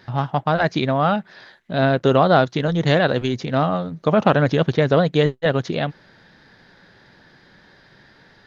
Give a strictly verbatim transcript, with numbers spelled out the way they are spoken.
hóa, hóa hóa ra chị nó ờ, từ đó giờ chị nó như thế là tại vì chị nó có phép thuật nên là chị nó phải che giấu này kia. Thế là có chị em